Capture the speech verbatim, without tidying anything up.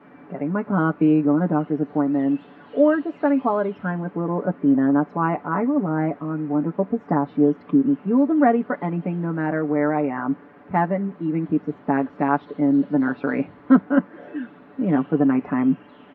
getting my coffee, going to doctor's appointments, or just spending quality time with little Athena. And that's why I rely on Wonderful Pistachios to keep me fueled and ready for anything, no matter where I am. Kevin even keeps his bag stashed in the nursery, you know, for the nighttime